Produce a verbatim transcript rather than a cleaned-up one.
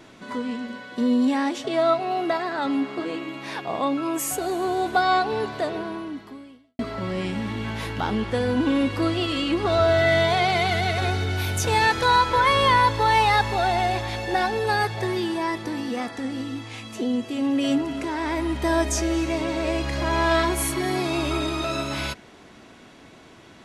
伊也向南飞，往事梦断几回，梦断几回。请搁飞啊飞啊飞，人啊对啊对啊对，天顶人间多一个脚水。